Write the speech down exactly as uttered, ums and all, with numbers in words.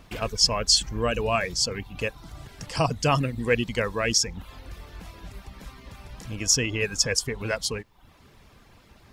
the other side straight away so we could get the car done and ready to go racing. You can see here the test fit was absolutely